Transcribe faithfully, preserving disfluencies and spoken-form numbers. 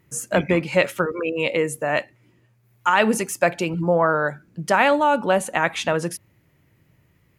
a big hit for me is that I was expecting more dialogue, less action. I was expecting